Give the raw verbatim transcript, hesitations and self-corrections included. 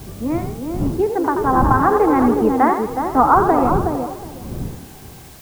Mungkin sempat salah paham dengan Nikita soal bayar.